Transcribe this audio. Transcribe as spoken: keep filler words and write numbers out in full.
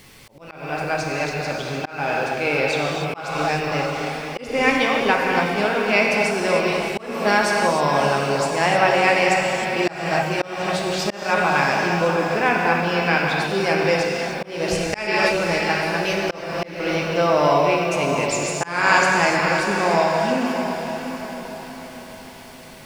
Bueno, algunas de las ideas que se presentan, la verdad es que son fascinantes. Este año la Fundación lo que ha hecho ha sido unir fuerzas con la Universidad de Baleares y la Fundación Jesús Serra para involucrar también a los estudiantes universitarios con el lanzamiento del proyecto Game Changers. Está hasta el próximo